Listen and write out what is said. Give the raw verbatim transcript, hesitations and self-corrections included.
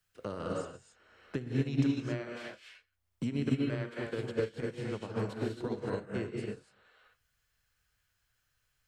uh, then you need to match. You need to match what the expectations of a high school program is.